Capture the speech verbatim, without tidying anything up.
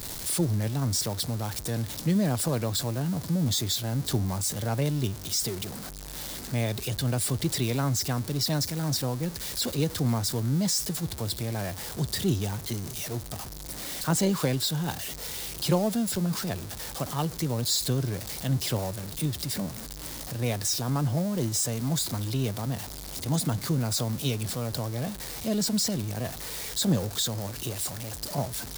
Forne landslagsmålvakten, numera föredragshållaren och mångsysslaren Thomas Ravelli i studion. Med etthundrafyrtiotre landskamper i svenska landslaget så är Thomas vår meste fotbollsspelare och trea i Europa. Han säger själv så här: kraven från mig själv har alltid varit större än kraven utifrån. Rädslan man har i sig måste man leva med. Det måste man kunna som egenföretagare eller som säljare, som jag också har erfarenhet av.